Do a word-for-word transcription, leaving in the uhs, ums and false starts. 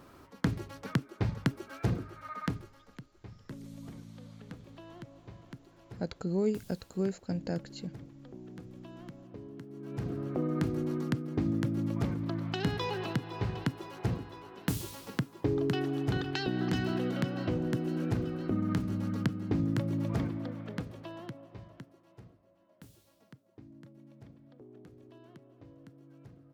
Открой, открой ВКонтакте.